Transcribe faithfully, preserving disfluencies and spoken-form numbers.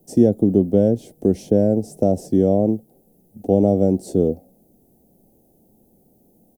Si a coup de bêche, prochaine station, Bonaventure.